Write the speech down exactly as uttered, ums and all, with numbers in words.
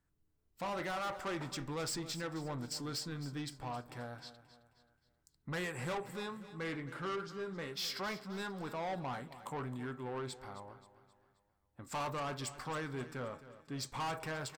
Father God, I pray that you bless each and every one that's listening to these podcasts. May it help them, may it encourage them, may it strengthen them with all might according to your glorious power. And Father, I just pray that uh, these podcasts